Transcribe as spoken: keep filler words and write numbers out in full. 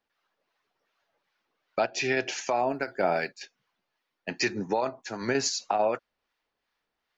But she had found a guide, and didn't want to miss out